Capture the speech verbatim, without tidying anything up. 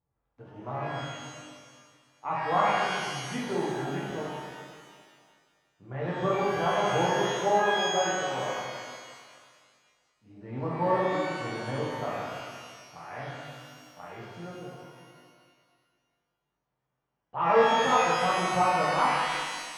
Внимавам, ако аз съм служител от Лично, мене първо трябва Божия Слово да удари това. И да има хора, които да не ме оставят. Това е, това е истината. Павел го казва, само казва нас,